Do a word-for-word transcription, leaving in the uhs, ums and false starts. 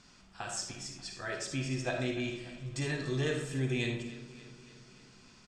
uh, species, right? Species that maybe didn't live through the